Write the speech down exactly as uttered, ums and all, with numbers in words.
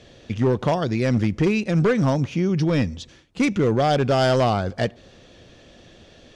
Make your car the M V P and bring home huge wins. Keep your ride or die alive at